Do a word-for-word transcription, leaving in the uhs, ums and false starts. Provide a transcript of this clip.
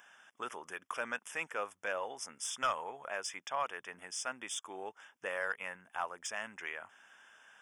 Little did Clement think of bells and snow as he taught it in his Sunday school there in Alexandria.